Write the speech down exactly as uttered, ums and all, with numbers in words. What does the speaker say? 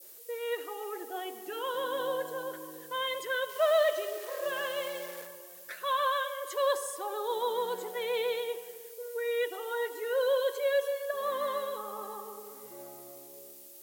Behold thy daughter and her virgin train come to salute thee with all duties long.